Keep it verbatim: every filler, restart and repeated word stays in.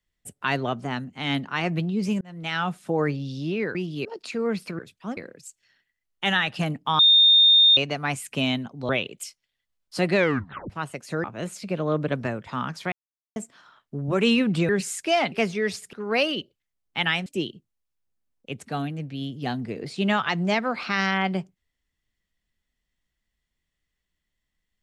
I love them. And I have been using them now for years, years two or three years. And I can say that my skin looks great. So I go to the plastic surgery office to get a little bit of Botox, right? What do you do to your skin? Because you're great. And I'm fifty. It's going to be Young Goose. You know, I've never had